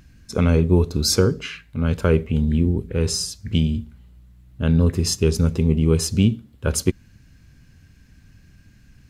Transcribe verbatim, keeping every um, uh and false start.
and I go to search and I type in U S B, and notice there's nothing with U S B. That's because